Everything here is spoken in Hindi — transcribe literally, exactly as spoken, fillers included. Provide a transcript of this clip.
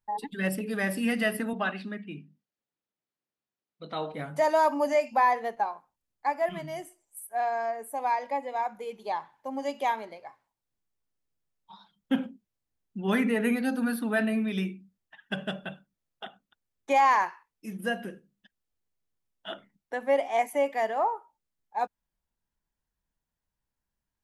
चीज वैसी की वैसी है जैसे वो बारिश में थी। बताओ क्या। चलो अब मुझे एक बात बताओ। अगर मैंने हम्म। इस अ, सवाल का जवाब दे दिया तो मुझे क्या मिलेगा? वही दे देंगे जो तुम्हें सुबह नहीं मिली। क्या? इज्जत। तो फिर ऐसे करो। अब